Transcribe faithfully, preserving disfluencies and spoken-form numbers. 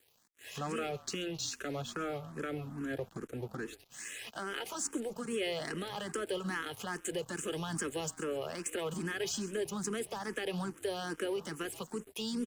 Laura cinci kamasha gram în aeroport în București. A fost cu bucurie mare, toată lumea a aflat de performanța voastră extraordinară și vă mulțumesc tare, tare mult că, uite, v-ați făcut timp